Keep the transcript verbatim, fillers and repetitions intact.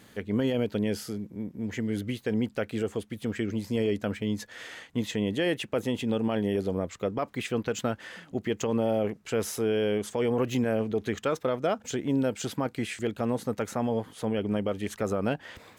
Jak i my jemy, to nie jest, musimy zbić ten mit taki, że w hospicjum się już nic nie je i tam się nic, nic się nie dzieje. Ci pacjenci normalnie jedzą na przykład babki świąteczne upieczone przez y, swoją rodzinę dotychczas, prawda? Czy inne przysmaki wielkanocne tak samo są jak najbardziej wskazane.